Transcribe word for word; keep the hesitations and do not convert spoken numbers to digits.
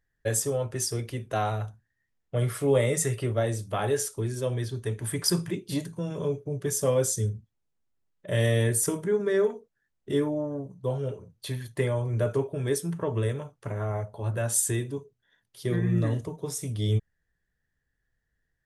Parece uma pessoa que tá, uma influencer que faz várias coisas ao mesmo tempo. Eu fico surpreendido com, com o pessoal assim. É, sobre o meu, eu dormo- tive, tenho, ainda tô com o mesmo problema para acordar cedo, que eu não Uhum. tô conseguindo.